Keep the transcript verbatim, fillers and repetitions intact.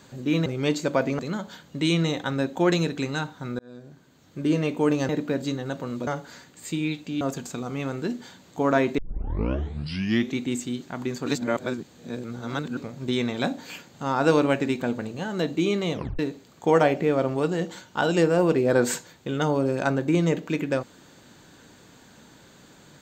DNA இமேஜில் பார்த்தீங்கன்னா DNA அந்த கோடிங் இருக்கு இல்லைங்களா, அந்த டிஎன்ஏ கோடிங் ரிப்பேர் ஜீன் என்ன பண்ணுறா சிடி ஆசிட்ஸ் எல்லாமே வந்து கோட் ஆகிட்டு ஜிஏடிடிசி அப்படின்னு சொல்லி நம்ம இருக்கும் டிஎன்ஏல. அதை ஒரு வாட்டி ரீகால் பண்ணிங்க. அந்த டிஎன்ஏ வந்து கோட் ஆகிட்டே வரும்போது அதில் ஏதாவது ஒரு எரர்ஸ் இல்லைன்னா ஒரு அந்த டிஎன்ஏ ரிப்ளிகேட்